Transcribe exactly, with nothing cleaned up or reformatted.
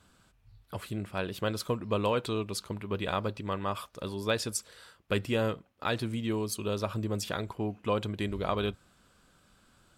Auf jeden Fall. Ich meine, das kommt über Leute, das kommt über die Arbeit, die man macht. Also sei es jetzt bei dir alte Videos oder Sachen, die man sich anguckt, Leute, mit denen du gearbeitet hast.